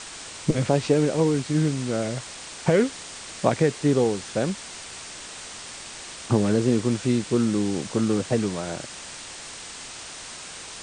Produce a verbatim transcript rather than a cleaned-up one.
My first year, I was always using uh, حلو. وبعد كده تي روز فاهم. هو لازم يكون فيه كله كله حلو مع